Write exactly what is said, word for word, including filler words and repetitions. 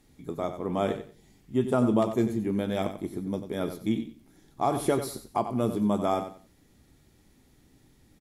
अता फरमाए। ये चंद बातें थी जो मैंने आपकी खिदमत में अर्ज की। हर शख्स अपना जिम्मेदार